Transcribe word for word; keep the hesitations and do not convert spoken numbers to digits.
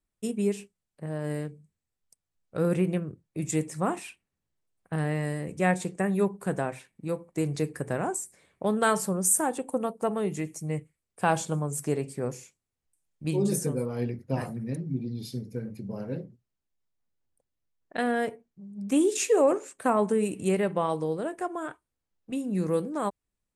iyi bir e, öğrenim ücreti var. E, gerçekten yok kadar, yok denecek kadar az. Ondan sonra sadece konaklama ücretini karşılamanız gerekiyor. O Birinci ne kadar sınıf. aylık Evet. tahminen birinci sınıftan itibaren? E, değişiyor kaldığı yere bağlı olarak ama bin euronun